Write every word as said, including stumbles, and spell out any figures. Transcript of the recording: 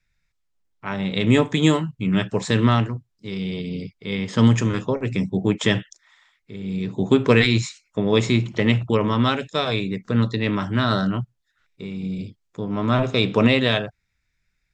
a- en mi opinión, y no es por ser malo, eh, eh, son mucho mejores que en Jujuy. Che. Eh, Jujuy por ahí, como vos decís, tenés Purmamarca y después no tenés más nada, ¿no? Eh, Purmamarca y poner